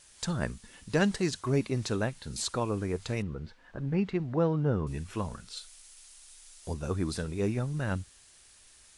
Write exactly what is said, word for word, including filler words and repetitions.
time, Dante's great intellect and scholarly attainment had made him well known in Florence, although he was only a young man.